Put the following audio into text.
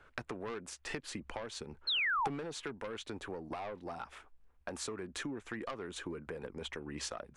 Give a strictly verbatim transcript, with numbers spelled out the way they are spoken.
At the words tipsy parson, the minister burst into a loud laugh, and so did two or three others who had been at Mister Reeside's.